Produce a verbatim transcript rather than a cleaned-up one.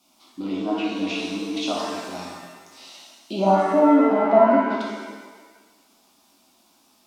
byli hnači v dnešních částech. Já jsem tady